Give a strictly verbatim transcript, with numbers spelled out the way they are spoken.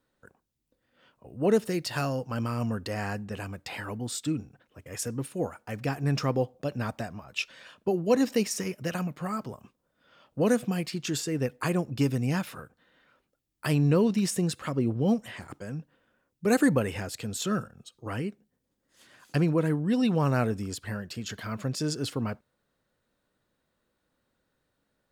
What if they tell my mom or dad that I'm a terrible student? Like I said before, I've gotten in trouble, but not that much. But what if they say that I'm a problem? What if my teachers say that I don't give any effort? I know these things probably won't happen, but everybody has concerns, right? I mean, what I really want out of these parent teacher conferences is for my